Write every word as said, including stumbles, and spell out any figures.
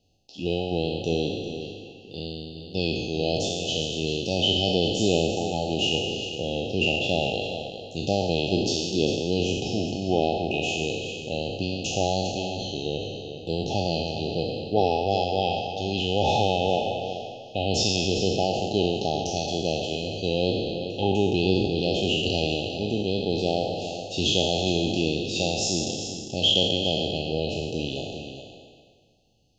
罗文的呃内容啊什么的，但是它的自然风貌就是呃非常漂亮。你到每一个景点，无论是瀑布啊，或者是呃冰川、冰河，都看完觉得哇哇哇，就一直哇哇哇，然后心里就会发出各种感叹，就感觉和欧洲别的国家确实不太一样。欧洲别的国家其实还是有一点相似的，但是到冰岛就感觉完全不一样。